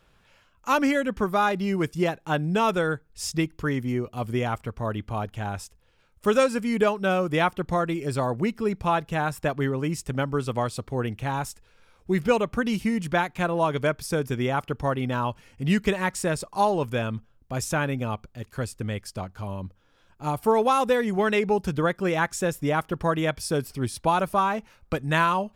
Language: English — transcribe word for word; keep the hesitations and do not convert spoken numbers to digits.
I'm here to provide you with yet another sneak preview of the After Party podcast. For those of you who don't know, the After Party is our weekly podcast that we release to members of our supporting cast. We've built a pretty huge back catalog of episodes of the After Party now, and you can access all of them by signing up at chris demakes dot com. Uh, for a while there, you weren't able to directly access the After Party episodes through Spotify, but now